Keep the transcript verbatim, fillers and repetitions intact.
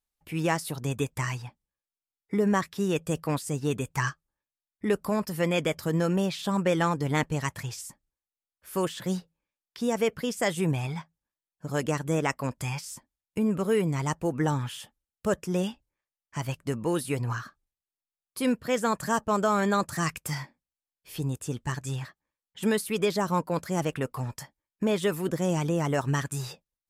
appuya sur des détails. Le marquis était conseiller d'État. Le comte venait d'être nommé chambellan de l'impératrice. Fauchery, qui avait pris sa jumelle, regardait la comtesse, une brune à la peau blanche, potelée, avec de beaux yeux noirs. « Tu me présenteras pendant un entracte, » finit-il par dire. « Je me suis déjà rencontré avec le comte, mais je voudrais aller à l'heure mardi.